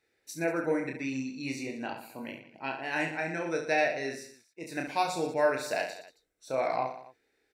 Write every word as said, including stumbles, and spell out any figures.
it's never going to be easy enough for me. I, I, I know that that is, it's an impossible bar to set. So I'll,